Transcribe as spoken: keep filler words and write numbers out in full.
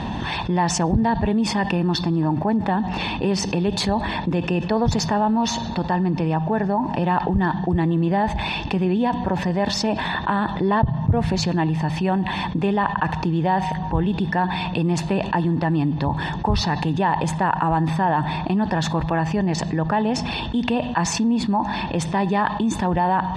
La segunda premisa que hemos tenido en cuenta es el hecho de que todos estábamos totalmente de acuerdo, era una unanimidad que debía procederse a la profesionalización de la actividad política en este ayuntamiento, cosa que ya está avanzada en otras corporaciones locales y que asimismo está ya instaurada